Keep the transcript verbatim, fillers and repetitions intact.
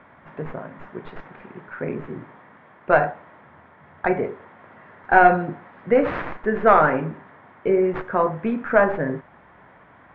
besides, which is completely crazy. But I did. Um, this design is called Be Present.